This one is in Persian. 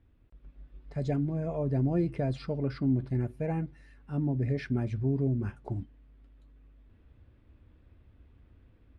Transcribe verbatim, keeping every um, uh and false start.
تجمع آدمایی که از شغلشون متنفرن اما بهش مجبور و محکوم.